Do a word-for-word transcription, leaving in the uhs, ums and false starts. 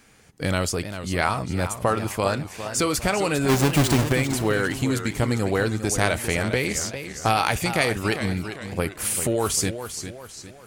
And I was like, I was yeah, like, and that's part yeah, of the fun. fun. So it was kind of so one of those interesting things where he was becoming aware that this had a fan base. Uh, I think I had written like four